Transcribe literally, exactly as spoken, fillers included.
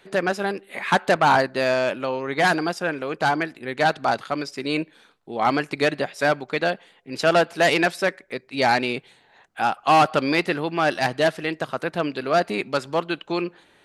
انت مثلا حتى بعد لو رجعنا مثلا، لو انت عملت رجعت بعد خمس سنين وعملت جرد حساب وكده، ان شاء الله تلاقي نفسك ات- يعني اه آه، تميت اللي هما الاهداف اللي انت خطيتها من دلوقتي، بس برضو تكون